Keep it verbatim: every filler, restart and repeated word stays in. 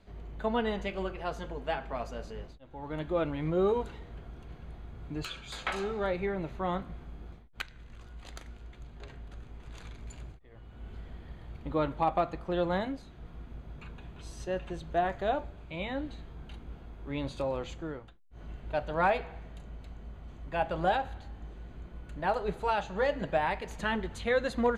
Come on in and take a look at how simple that process is. We're going to go ahead and remove this screw right here in the front. Here. And go ahead and pop out the clear lens. Set this back up and reinstall our screw. Got the right, got the left. Now that we flash red in the back, it's time to tear this motor